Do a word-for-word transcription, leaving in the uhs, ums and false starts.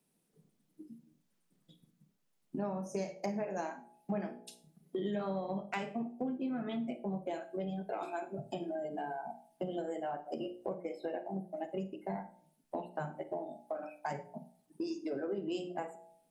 No, sí, es verdad. Bueno, lo, iPhone últimamente como que han venido trabajando en lo de la, en lo de la batería, porque eso era como una crítica constante con, con los iPhones. Y yo lo viví hace